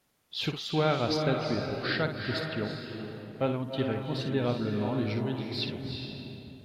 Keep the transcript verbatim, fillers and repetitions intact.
Surseoir à statuer pour chaque question ralentirait considérablement les juridictions.